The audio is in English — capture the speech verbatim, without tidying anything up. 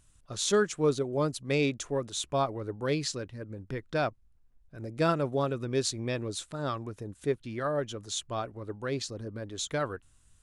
A search was at once made toward the spot where the bracelet had been picked up, and the gun of one of the missing men was found within fifty yards of the spot where the bracelet had been discovered.